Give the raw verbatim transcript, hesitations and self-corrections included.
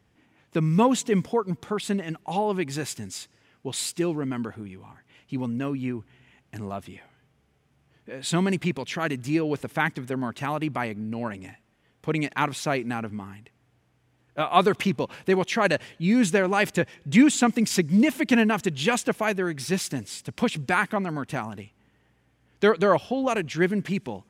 the most important person in all of existence will still remember who you are. He will know you and love you. So many people try to deal with the fact of their mortality by ignoring it, putting it out of sight and out of mind. Uh, other people, they will try to use their life to do something significant enough to justify their existence, to push back on their mortality. There, there are a whole lot of driven people